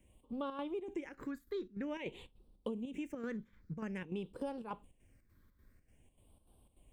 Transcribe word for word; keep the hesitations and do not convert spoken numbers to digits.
ไม้มีดนตรีอะคูสติกด้วยโอ้นี่พี่เฟิร์นบอลน่ะมีเพื่อนรับ